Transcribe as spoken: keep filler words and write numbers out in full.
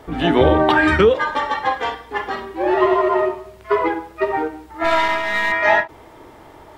Vivant.